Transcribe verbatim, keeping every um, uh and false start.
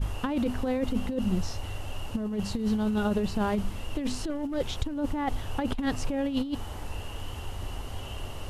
"I declare to goodness," murmured Susan on the other side, "there's so much to look at, I can't scarcely eat."